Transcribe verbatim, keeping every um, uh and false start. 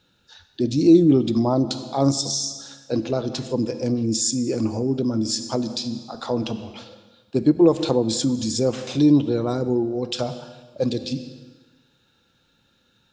The D A will demand answers and clarity from the M E C and hold the municipality accountable. The people of Thaba Bosiu deserve clean, reliable water, and the